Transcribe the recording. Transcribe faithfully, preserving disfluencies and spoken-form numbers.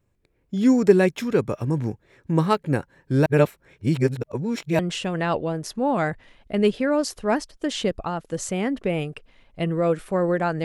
ꯌꯨꯗ ꯂꯥꯏꯆꯨꯔꯕ ꯑꯃꯕꯨ ꯃꯍꯥꯛꯅ shone out once more, and the heroes thrust the ship off the sandbank and rowed forward on their